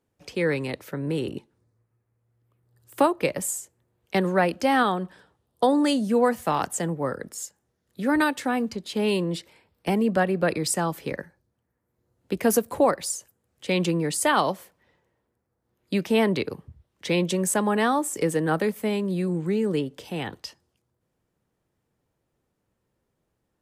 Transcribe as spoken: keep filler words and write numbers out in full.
hearing it from me. Focus and write down only your thoughts and words. You're not trying to change anybody but yourself here. Because of course, changing yourself, you can do. Changing someone else is another thing you really can't.